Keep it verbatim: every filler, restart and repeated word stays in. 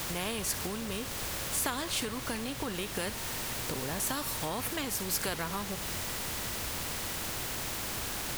नए स्कूल में साल शुरू करने को लेकर थोड़ा सा खौफ महसूस कर रहा हूँ।